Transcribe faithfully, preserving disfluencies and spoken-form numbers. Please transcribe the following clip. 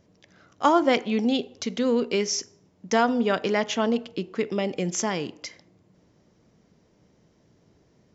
all that you need to do is dump your electronic equipment inside